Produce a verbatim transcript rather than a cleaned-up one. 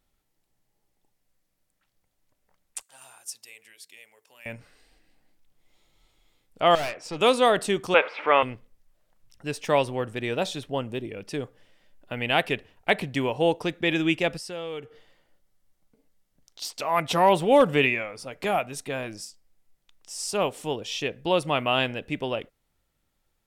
Ah, it's a dangerous game we're playing. All right, so those are our two clips from this Charles Ward video. That's just one video, too. I mean, I could I could do a whole Clickbait of the Week episode just on Charles Ward videos. Like, God, this guy's so full of shit. Blows my mind that people like